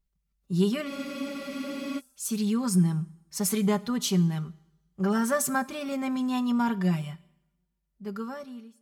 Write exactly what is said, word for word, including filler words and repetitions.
Ее серьезным, сосредоточенным. Глаза смотрели на меня, не моргая. Договорились.